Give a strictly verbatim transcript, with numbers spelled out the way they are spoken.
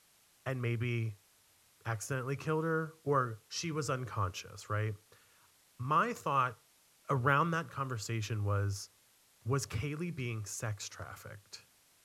and maybe accidentally killed her, or she was unconscious, right? My thought around that conversation was, was Kaylee being sex trafficked?